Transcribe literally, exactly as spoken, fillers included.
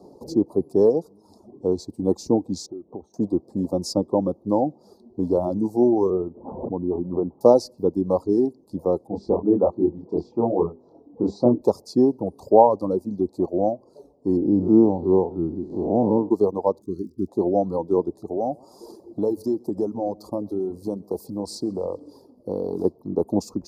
quartier précaire. Euh, c'est une action qui se poursuit depuis vingt-cinq ans maintenant. Mais il y a un nouveau, euh, comment dire, une nouvelle phase qui va démarrer, qui va concerner la réhabilitation euh, de cinq quartiers, dont trois dans la ville de Kérouan et, et deux en dehors de Kérouan, le gouvernorat de, de Kérouan, mais en dehors de Kérouan. L'A F D est également en train de, vient de financer la, euh, la, la construction